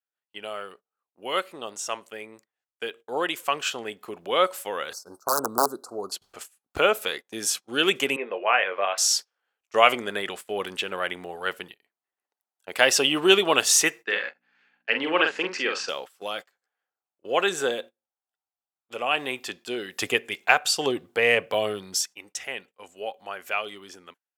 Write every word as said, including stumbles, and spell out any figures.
you know, working on something that already functionally could work for us and trying to move it towards perf- perfect is really getting in the way of us driving the needle forward and generating more revenue. Okay, so you really want to sit there and you want to think to yourself, like, what is it that I need to do to get the absolute bare bones intent of what my value is in the